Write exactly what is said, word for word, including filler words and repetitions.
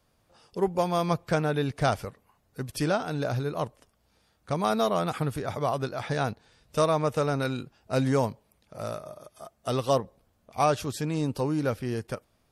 ربما مكن للكافر ابتلاء لأهل الأرض، كما نرى نحن في بعض الأحيان. ترى مثلا اليوم الغرب عاشوا سنين طويلة في